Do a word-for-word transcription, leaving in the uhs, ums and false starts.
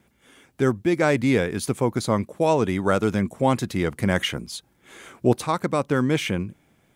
Their big idea is to focus on quality rather than quantity of connections. We'll talk about their mission